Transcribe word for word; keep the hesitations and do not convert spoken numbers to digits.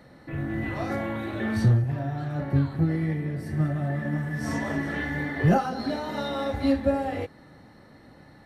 So happy Christmas. I love you, babe.